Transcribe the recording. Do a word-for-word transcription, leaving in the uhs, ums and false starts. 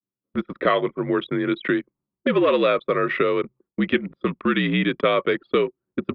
This is Calvin from Worse in the Industry. We have a lot of laughs on our show, and we get into some pretty heated topics, so it's a